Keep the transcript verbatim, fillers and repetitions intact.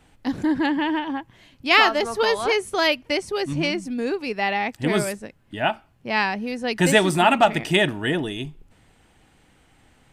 yeah, this was his like this was mm-hmm. his movie. That actor was, was like yeah, yeah. He was like because it was was was about the kid, really.